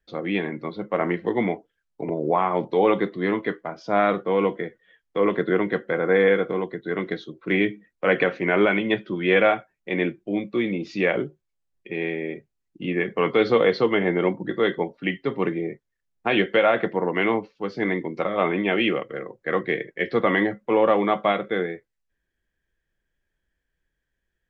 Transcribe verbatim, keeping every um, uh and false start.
bien. Entonces, para mí fue como, como, wow, todo lo que tuvieron que pasar, todo lo que, todo lo que tuvieron que perder, todo lo que tuvieron que sufrir, para que al final la niña estuviera en el punto inicial. Eh, y de pronto eso, eso me generó un poquito de conflicto porque ah, yo esperaba que por lo menos fuesen a encontrar a la niña viva, pero creo que esto también explora una parte de,